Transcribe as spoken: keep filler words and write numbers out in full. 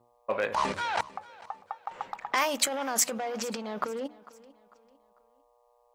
হবে। এই চলো না আজকে বাইরে যে ডিনার করি।